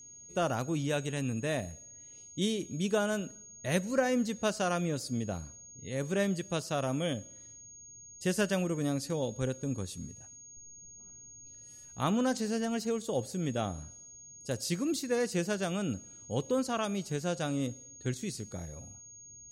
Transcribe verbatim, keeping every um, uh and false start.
라고 이야기를 했는데 이 미가는 에브라임 지파 사람이었습니다. 에브라임 지파 사람을 제사장으로 그냥 세워버렸던 것입니다. 아무나 제사장을 세울 수 없습니다. 자, 지금 시대의 제사장은 어떤 사람이 제사장이 될 수 있을까요?